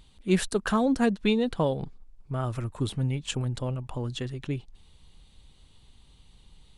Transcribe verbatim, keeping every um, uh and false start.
If the Count had been at home, Mavra Kuzminicha went on apologetically,